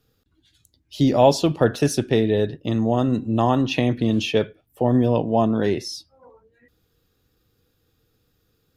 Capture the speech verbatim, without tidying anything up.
He also participated in one non-championship Formula One race.